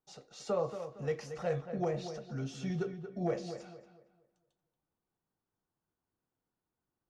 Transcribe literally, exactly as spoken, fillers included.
sauf l'extrême ouest, le sud-ouest.